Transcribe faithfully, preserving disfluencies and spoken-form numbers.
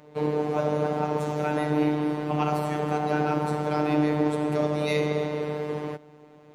नाम चित्राने में हमारा स्वयं का ध्यान नाम चित्राने में उसमें क्या होती है